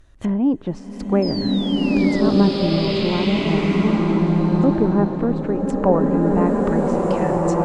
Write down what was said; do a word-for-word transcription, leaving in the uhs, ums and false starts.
That ain't just square. It's not much in there, so I don't know. Hope you'll have first-rate sport in the back brace of cats.